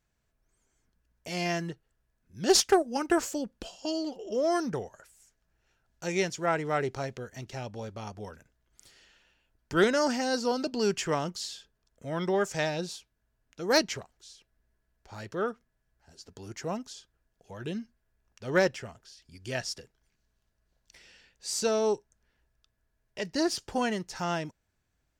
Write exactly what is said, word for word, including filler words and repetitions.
And Mister Wonderful Paul Orndorff against Rowdy Roddy Piper and Cowboy Bob Orton. Bruno has on the blue trunks. Orndorff has the red trunks. Piper has the blue trunks. Orton, the red trunks. You guessed it. So, at this point in time,